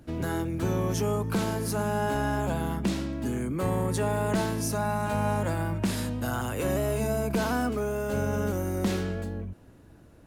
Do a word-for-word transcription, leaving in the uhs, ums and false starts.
난 부족한 사람, 늘 모자란 사람, 나의 예감은